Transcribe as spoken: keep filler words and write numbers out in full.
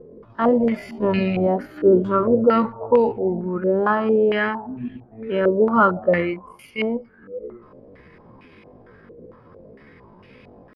Alison yasoje avuga ko uburaya yabuhagaritse